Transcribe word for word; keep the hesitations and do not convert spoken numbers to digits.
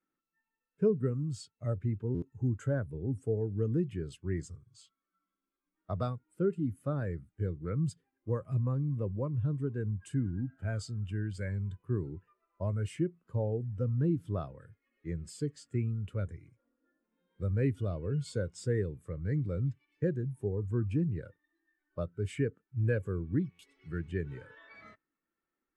Pilgrims are people who travel for religious reasons. About thirty-five pilgrims were among the one hundred two passengers and crew on a ship called the Mayflower in sixteen twenty. The Mayflower set sail from England, headed for Virginia, but the ship never reached Virginia.